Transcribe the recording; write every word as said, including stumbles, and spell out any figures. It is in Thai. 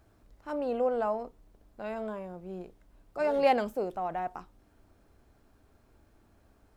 ถ้ามีรุ่นแล้วแล้วยังไงอะพี่ก็ยังเรียนหนังสือต่อได้ปะ